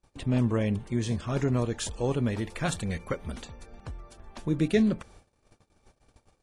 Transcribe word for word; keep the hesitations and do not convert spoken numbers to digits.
membrane using Hydronautics automated casting equipment. We begin the